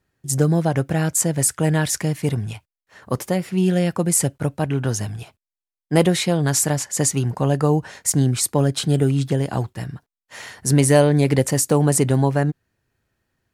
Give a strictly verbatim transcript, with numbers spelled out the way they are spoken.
Z domova do práce ve sklenářské firmě. Od té chvíle jakoby se propadl do země. Nedošel na sraz se svým kolegou, s nímž společně dojížděli autem. Zmizel někde cestou mezi domovem